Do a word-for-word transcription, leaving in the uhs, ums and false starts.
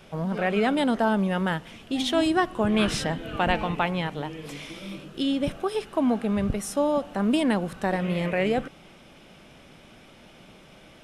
En realidad me anotaba mi mamá y yo iba con ella para acompañarla. Y después es como que me empezó también a gustar a mí, en realidad.